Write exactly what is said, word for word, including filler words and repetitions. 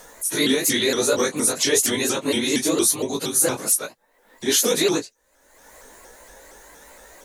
Стрелять или разобрать на запчасти внезапные визитеры смогут их запросто. И что делать?